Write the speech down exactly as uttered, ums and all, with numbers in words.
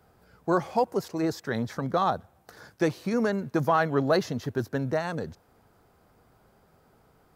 We're hopelessly estranged from God. The human-divine relationship has been damaged.